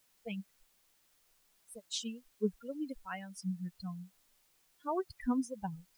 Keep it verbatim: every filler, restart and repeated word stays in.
"Think," said she, with gloomy defiance in her tone, "how it comes about.